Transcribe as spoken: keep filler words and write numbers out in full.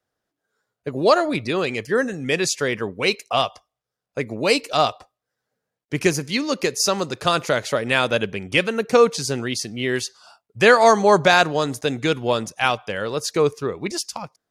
Like, what are we doing? If you're an administrator, wake up. Like, wake up. Because if you look at some of the contracts right now that have been given to coaches in recent years, there are more bad ones than good ones out there. Let's go through it. We just talked